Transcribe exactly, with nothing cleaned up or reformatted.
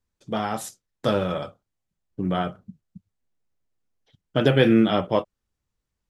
บาสเตอร์คุณบาสมันจะเป็นเอ่อพอ